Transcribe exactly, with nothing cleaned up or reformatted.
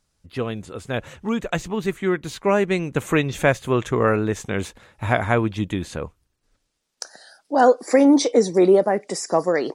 joins us now. Ruth, I suppose if you were describing the Fringe Festival to our listeners, how, how would you do so? Well, Fringe is really about discovery.